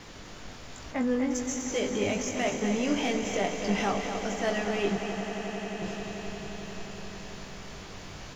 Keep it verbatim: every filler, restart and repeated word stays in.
Analysts said they expect the new handset to help accelerate